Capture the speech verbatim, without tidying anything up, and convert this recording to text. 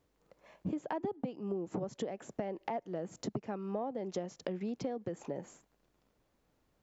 His other big move was to expand Atlas to become more than just a retail business.